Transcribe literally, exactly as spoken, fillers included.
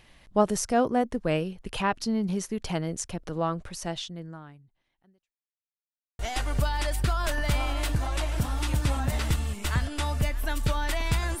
While the scout led the way, the captain and his lieutenants kept the long procession in line. Everybody's calling, calling, calling. I know get some for them.